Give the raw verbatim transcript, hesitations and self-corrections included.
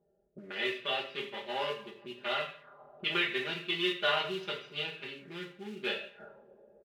मैं इस बात से बहुत दुखी था कि मैं डिनर के लिए ताज़ी सब्जियां खरीदना भूल गया था।